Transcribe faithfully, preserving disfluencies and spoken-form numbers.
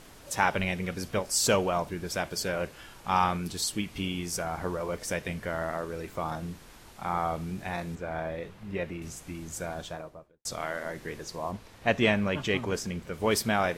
it's happening. I think it was built so well through this episode. Um, just Sweet Pea's uh, heroics, I think, are, are really fun. Um, and uh, yeah, these these uh, shadow puppets are, are great as well. At the end, like Jake listening to the voicemail, I